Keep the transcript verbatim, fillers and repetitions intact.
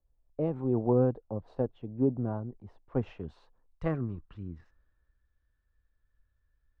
Every word of such a good man is precious. Tell me, please.